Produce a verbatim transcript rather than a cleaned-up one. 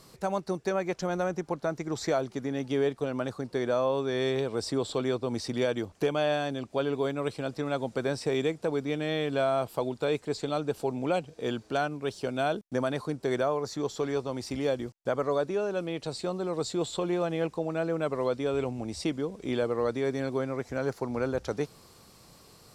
Estamos ante un tema que es tremendamente importante y crucial, que tiene que ver con el manejo integrado de residuos sólidos domiciliarios. Tema en el cual el gobierno regional tiene una competencia directa, porque tiene la facultad discrecional de formular el plan regional de manejo integrado de residuos sólidos domiciliarios. La prerrogativa de la administración de los residuos sólidos a nivel comunal es una prerrogativa de los municipios, y la prerrogativa que tiene el gobierno regional es formular la estrategia